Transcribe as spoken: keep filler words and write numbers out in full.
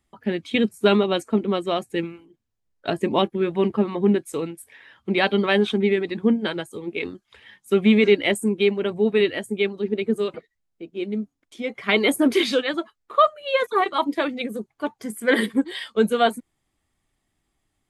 auch keine Tiere zusammen, aber es kommt immer so aus dem, aus dem Ort, wo wir wohnen, kommen immer Hunde zu uns. Und die Art und Weise schon, wie wir mit den Hunden anders umgehen. So wie wir denen Essen geben oder wo wir denen Essen geben. Und so ich mir denke so, wir geben dem Tier kein Essen am Tisch. Und er so, komm hier, so halb auf den Teppich. Und ich denke so, Gottes Willen. Und sowas.